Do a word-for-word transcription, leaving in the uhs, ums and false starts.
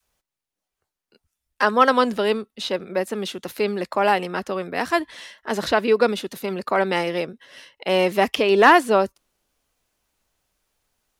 המון המון דברים שבעצם משותפים לכל האנימטורים ביחד, אז עכשיו יהיו גם משותפים לכל המאיירים. והקהילה הזאת,